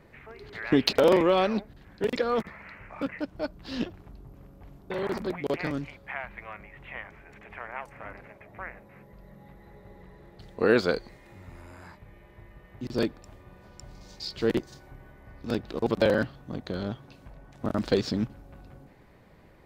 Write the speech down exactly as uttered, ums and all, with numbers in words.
Rico, run! Rico! There's a big boy coming. Keep passing on these chances to turn outsiders into friends. Where is it? He's like straight, like over there, like uh, where I'm facing.